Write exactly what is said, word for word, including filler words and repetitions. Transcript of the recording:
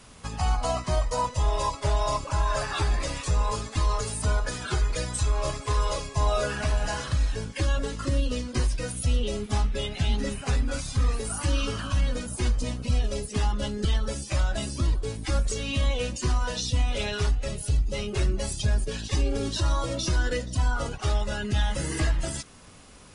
Shut it down overnight.